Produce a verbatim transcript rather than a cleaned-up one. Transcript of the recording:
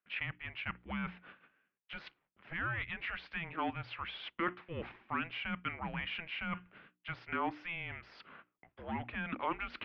championship with. Just very interesting how this respectful friendship and relationship just now seems broken. I'm just